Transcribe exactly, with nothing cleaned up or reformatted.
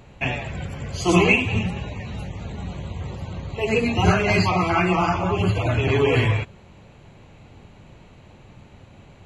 सुमित, लेकिन धर्म ऐसा कहानी वहां पब्लिश करते हुए